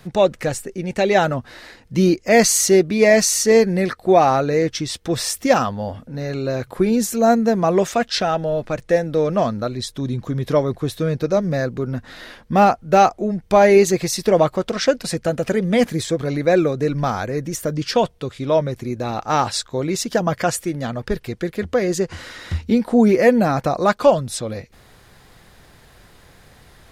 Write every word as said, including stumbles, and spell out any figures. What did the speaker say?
un podcast in italiano di S B S nel quale ci spostiamo nel Queensland, ma lo facciamo partendo non dagli studi in cui mi trovo in questo momento, da Melbourne, ma da un paese che si trova a quattrocentosettantatré metri sopra il livello del mare, dista diciotto chilometri da Ascoli. Si chiama Castignano perché? Perché è il paese in cui è nata la console.